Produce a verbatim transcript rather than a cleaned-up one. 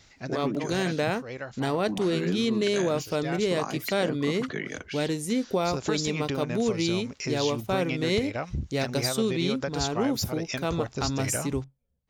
wa Buganda na watu wengine wa familia ya kifalme walizikwa kwenye makaburi ya wafalme ya Kasubi maarufu kama Amasiro.